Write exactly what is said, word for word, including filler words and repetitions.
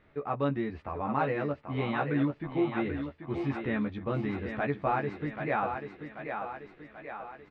A bandeira estava amarela e em abril ficou verde. O sistema de bandeiras tarifárias foi criado.